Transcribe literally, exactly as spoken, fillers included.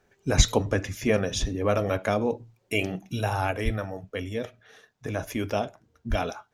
Las competiciones se llevaron a cabo en la Arena Montpellier de la ciudad gala.